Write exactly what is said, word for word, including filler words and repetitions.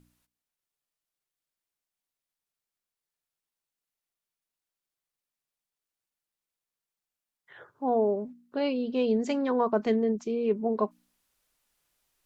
어, 왜 이게 인생 영화가 됐는지 뭔가